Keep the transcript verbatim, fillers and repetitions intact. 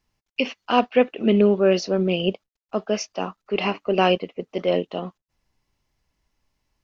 If abrupt maneuvers were made, "Augusta" could have collided with the "Delta".